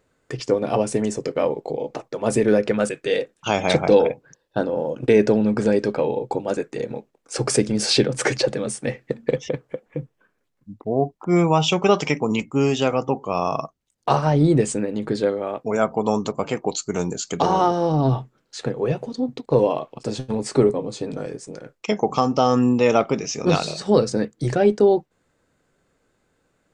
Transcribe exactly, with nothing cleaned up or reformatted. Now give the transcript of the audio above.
適当な合わせ味噌とかをこうパッと混ぜるだけ混ぜて、はいはいはいはい。ちょっとあの冷凍の具材とかをこう混ぜて、もう即席味噌汁を作っちゃってますね。僕、和食だと結構肉じゃがとか、ああ、いいですね、肉じゃが。親子丼とか結構作るんですけど、ああ、確かに親子丼とかは私も作るかもしれないですね。結構簡単で楽ですよね、あれ。そうですね。意外と